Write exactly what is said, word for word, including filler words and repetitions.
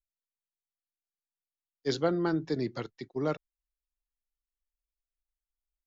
Es van mantenir particularment